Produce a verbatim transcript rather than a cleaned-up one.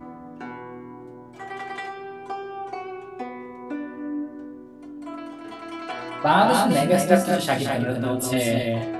বাংলাদেশের মেগাস্টার শাকিব খানের কথা হচ্ছে